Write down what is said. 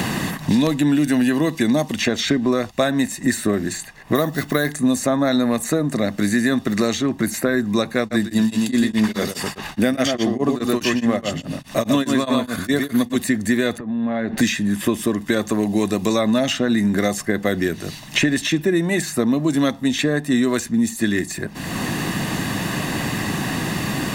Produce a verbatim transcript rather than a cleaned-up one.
Многим людям в Европе напрочь отшибла память и совесть. В рамках проекта Национального центра президент предложил представить блокадные дневники ленинградцев. Для нашего города это очень важно. Одной из главных вех на пути к девятому мая тысяча девятьсот сорок пятого года была наша Ленинградская победа. Через четыре месяца мы будем отмечать ее восьмидесятилетие.